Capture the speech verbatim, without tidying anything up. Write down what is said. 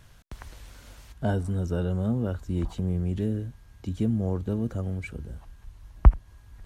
از نظر من وقتی یکی میمیره دیگه مرده و تموم شده.